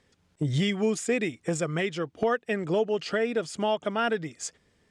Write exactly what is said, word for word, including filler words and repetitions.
Yiwu City is a major port and global trade of small commodities.